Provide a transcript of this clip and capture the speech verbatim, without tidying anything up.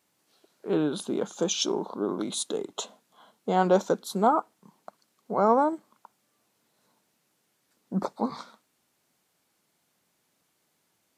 it is the official release date. And if it's not, well then...